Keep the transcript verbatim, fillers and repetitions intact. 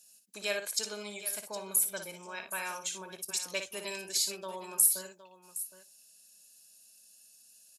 bu yaratıcılığının yüksek olması da benim bayağı hoşuma gitmişti. Beklenenin dışında olması.